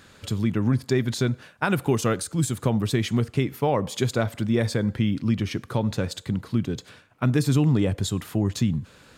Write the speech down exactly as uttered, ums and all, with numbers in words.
leader Ruth Davidson, and of course our exclusive conversation with Kate Forbes just after the S N P leadership contest concluded. And this is only episode fourteen.